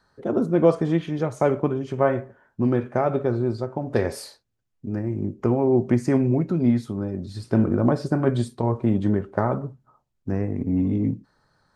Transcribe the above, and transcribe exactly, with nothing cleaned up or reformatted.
Aqueles negócios que a gente já sabe quando a gente vai no mercado, que às vezes acontece, né? Então eu pensei muito nisso, né? De sistema, ainda mais sistema de estoque de mercado, né?